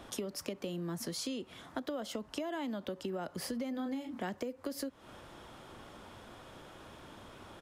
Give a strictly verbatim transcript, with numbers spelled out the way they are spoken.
気をつけていますし、あとは食器洗いの時は薄手のねラテックス